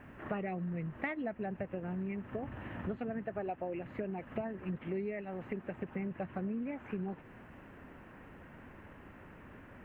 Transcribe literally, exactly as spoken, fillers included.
para aumentar la planta de tratamiento, no solamente para la población actual, incluida las doscientas setenta familias, sino